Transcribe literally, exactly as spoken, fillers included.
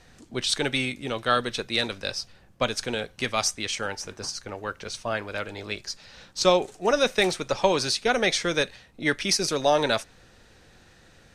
which is going to be, you know, garbage at the end of this, but it's going to give us the assurance that this is going to work just fine without any leaks. So one of the things with the hose is you got to make sure that your pieces are long enough